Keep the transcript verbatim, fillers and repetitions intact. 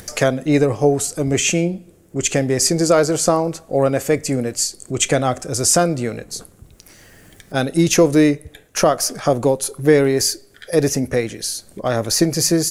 can either host a machine, which can be a synthesizer sound, or an effect unit, which can act as a send unit. And each of the tracks have got various editing pages. I have a synthesis,